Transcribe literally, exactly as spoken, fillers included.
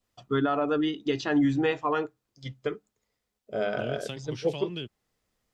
Böyle arada bir geçen yüzmeye falan gittim. Ee, Evet sen bizim koşu okul falan da